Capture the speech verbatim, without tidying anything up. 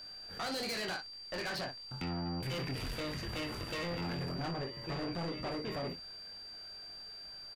അതൊന്നും എനിക്കറിയണ്ട. എന്റെ കാശ ഞാൻ പറയും പറയും പറയും പറയും